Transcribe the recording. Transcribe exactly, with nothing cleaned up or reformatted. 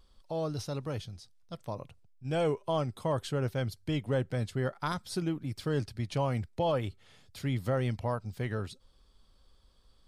all the celebrations that followed. Now on Cork's Red F M's Big Red Bench, we are absolutely thrilled to be joined by three very important figures.